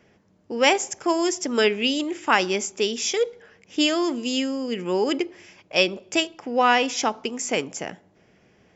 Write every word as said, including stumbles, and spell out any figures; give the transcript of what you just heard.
West Coast Marine Fire Station Hillview Road and Teck Whye Shopping Centre